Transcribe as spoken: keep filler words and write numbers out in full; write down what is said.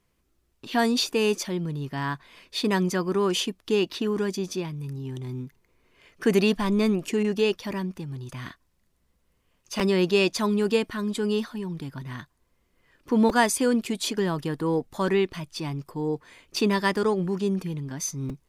현 시대의 젊은이가 신앙적으로 쉽게 기울어지지 않는 이유는 그들이 받는 교육의 결함 때문이다. 자녀에게 정욕의 방종이 허용되거나 부모가 세운 규칙을 어겨도 벌을 받지 않고 지나가도록 묵인되는 것은